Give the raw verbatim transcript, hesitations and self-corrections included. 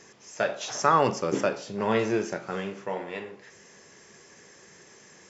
such sounds or such noises are coming from. And